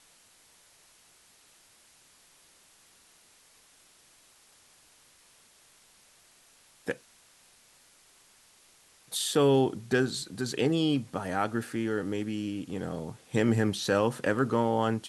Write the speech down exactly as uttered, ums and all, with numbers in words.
So does does any biography or maybe, you know, him himself ever go on